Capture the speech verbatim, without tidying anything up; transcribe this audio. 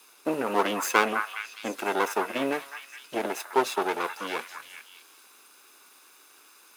Un amor insano entre la sobrina y el esposo de la tía.